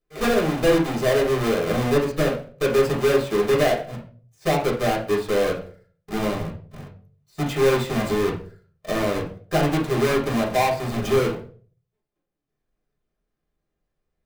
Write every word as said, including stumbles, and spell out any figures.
Kind babies all over the, I mean, they just don't, but there's a grocery, they got soccer practice or, you know, situations or, uh, gotta get to work and my boss is a jerk.